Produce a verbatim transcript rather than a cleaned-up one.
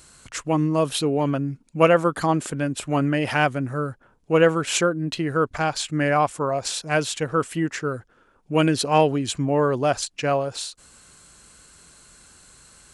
One loves a woman, whatever confidence one may have in her, whatever certainty her past may offer us as to her future, one is always more or less jealous.